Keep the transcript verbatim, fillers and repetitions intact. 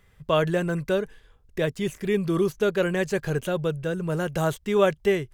पाडल्यानंतर त्याची स्क्रीन दुरुस्त करण्याच्या खर्चाबद्दल मला धास्ती वाटतेय.